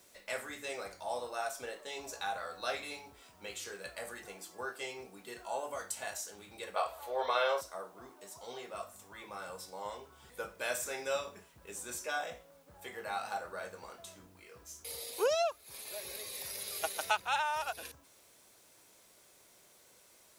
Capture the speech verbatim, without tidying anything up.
everything, like all the last minute things, add our lighting, make sure that everything's working. We did all of our tests and we can get about four miles. Our route is only about three miles long. The best thing though is this guy figured out how to ride them on two wheels. Woo!